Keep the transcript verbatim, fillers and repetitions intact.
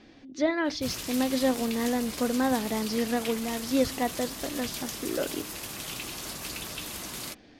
Utilitzen el sistema hexagonal en forma de grans irregulars i escates de les flòrides.